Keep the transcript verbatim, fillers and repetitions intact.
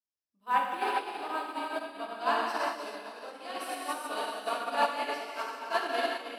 भारतीय उपमहाद्वीपक बंगाल क्षेत्र, कोरिया सीमा पर बांग्लादेश आ उत्तर में